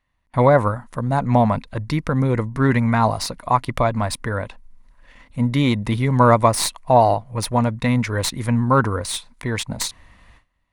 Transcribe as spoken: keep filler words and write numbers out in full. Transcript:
However, from that moment a deeper mood of brooding malice occupied my spirit. Indeed, the humor of us all was one of dangerous, even murderous, fierceness.